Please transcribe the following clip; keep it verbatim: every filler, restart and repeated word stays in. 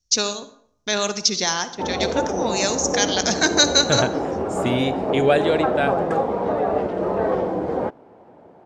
Yo, mejor dicho, ya, yo, yo, yo creo que me voy a buscarla. Sí, igual yo ahorita